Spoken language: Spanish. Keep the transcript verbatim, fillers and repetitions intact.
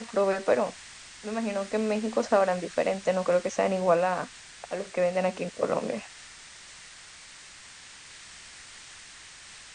probé, pero me imagino que en México sabrán diferente, no creo que sean igual a, a los que venden aquí en Colombia.